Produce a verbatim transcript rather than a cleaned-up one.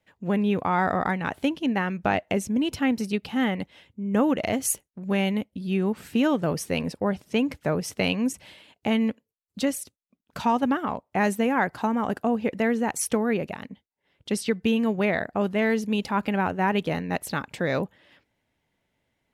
when you are or are not thinking them, but as many times as you can, notice when you feel those things or think those things and just call them out as they are. Call them out like, oh, here, there's that story again. Just you're being aware. Oh, there's me talking about that again. That's not true.